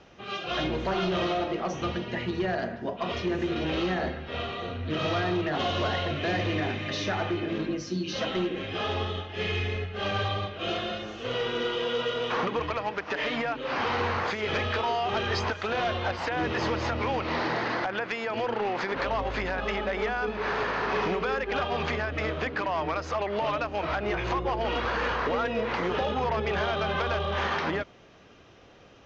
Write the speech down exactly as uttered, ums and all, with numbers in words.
المطيرة بأصدق التحيات وأطيب الأمنيات لإخواننا وأحبائنا الشعب الإنجليزي الشقيق. نبرق لهم بالتحية في ذكرى الاستقلال السادس والسبعون الذي يمر في ذكراه في هذه الأيام. نبارك لهم في هذه الذكرى ونسأل الله لهم أن يحفظهم وأن يطور من هذا البلد.